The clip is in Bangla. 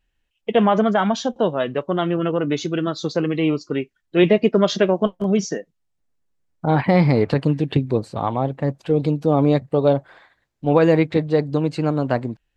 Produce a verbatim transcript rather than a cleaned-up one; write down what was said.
এটা মাঝে মাঝে আমার সাথেও হয় যখন আমি মনে করো বেশি পরিমাণ সোশ্যাল মিডিয়া ইউজ করি। তো এটা কি তোমার সাথে কখনো হয়েছে? আহ হ্যাঁ, হ্যাঁ, এটা কিন্তু ঠিক বলছো। আমার ক্ষেত্রেও কিন্তু আমি এক প্রকার মোবাইল এডিক্টেড যে একদমই ছিলাম না তা কিন্তু